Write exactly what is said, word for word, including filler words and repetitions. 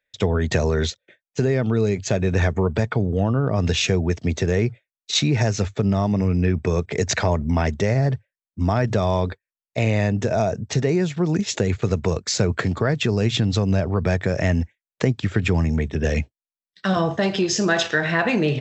storytellers. Today, I'm really excited to have Rebecca Warner on the show with me today. She has a phenomenal new book. It's called My Dad, My Dog, and uh, today is release day for the book. So congratulations on that, Rebecca, and thank you for joining me today. Oh, thank you so much for having me.